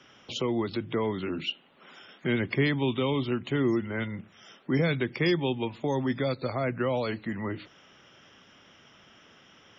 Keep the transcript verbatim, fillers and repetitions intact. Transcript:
also with the dozers. And a cable dozer too, and then we had the cable before we got the hydraulic, and we